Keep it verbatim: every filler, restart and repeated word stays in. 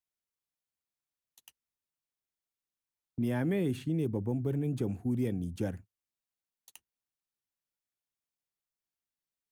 Niamey shi ne babban birnin jamhuriyar Nijar.